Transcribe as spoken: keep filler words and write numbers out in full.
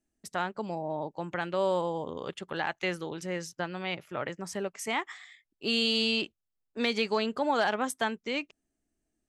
estaban como comprando chocolates, dulces, dándome flores, no sé lo que sea. Y me llegó a incomodar bastante